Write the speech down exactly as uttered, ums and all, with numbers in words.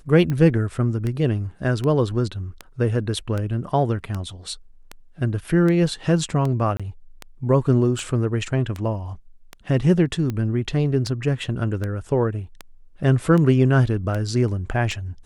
Great vigor from the beginning, as well as wisdom, they had displayed in all their counsels, and a furious, headstrong body, broken loose from the restraint of law, had hitherto been retained in subjection under their authority, and firmly united by zeal and passion,